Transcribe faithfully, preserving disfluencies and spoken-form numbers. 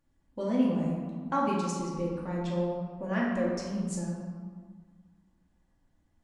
Well, anyway, I'll be just as big, cried Joel, when I'm thirteen, so.